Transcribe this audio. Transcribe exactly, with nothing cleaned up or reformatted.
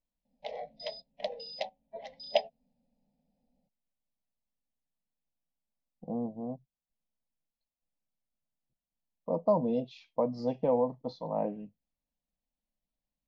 Uhum. Totalmente. Pode dizer que é outro personagem.